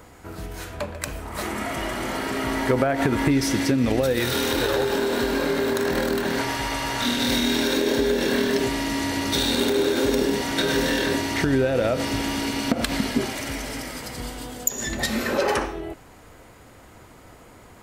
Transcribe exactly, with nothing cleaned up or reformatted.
Go back to the piece that's in the lathe still. True that up.